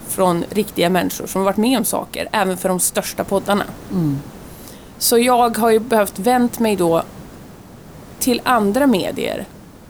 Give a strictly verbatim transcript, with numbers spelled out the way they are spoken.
från riktiga människor som har varit med om saker, även för de största poddarna. Mm. Så jag har ju behövt vänt mig då till andra medier